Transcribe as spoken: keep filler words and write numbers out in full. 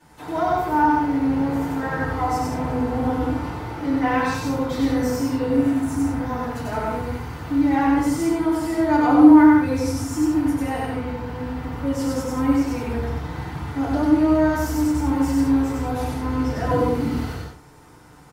twelve Avenue Fair Hospital in Nashville, Tennessee. You can see the water tower. Yeah, the signal set up on more bases. Stevens dead. This was my statement. But W R S was my signal.